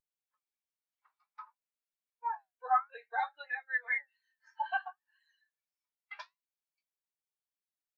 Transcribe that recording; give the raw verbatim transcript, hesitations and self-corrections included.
Broccoli, broccoli everywhere.